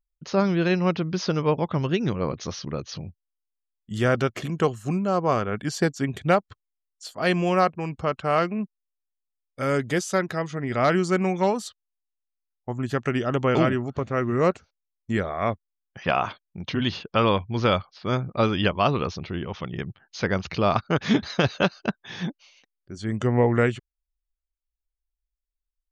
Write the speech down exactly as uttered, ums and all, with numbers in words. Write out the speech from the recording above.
Ich würde sagen, wir reden heute ein bisschen über Rock am Ring, oder was sagst du dazu? Ja, das klingt doch wunderbar. Das ist jetzt in knapp zwei Monaten und ein paar Tagen. Äh, gestern kam schon die Radiosendung raus. Hoffentlich habt ihr die alle bei oh. Radio Wuppertal gehört. Ja. Ja, natürlich. Also muss ja, ne? Also ich erwarte das natürlich auch von jedem. Ist ja ganz klar. Deswegen können wir auch gleich